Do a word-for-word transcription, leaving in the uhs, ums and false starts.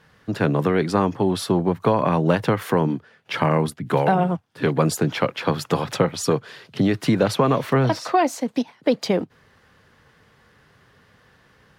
To another example, so we've got a letter from Charles de Gaulle oh. to Winston Churchill's daughter. So can you tee this one up for us? Of course, I'd be happy to.